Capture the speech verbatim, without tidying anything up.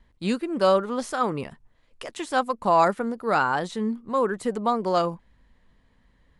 You can go to Lawsonia, get yourself a car from the garage, and motor to the bungalow.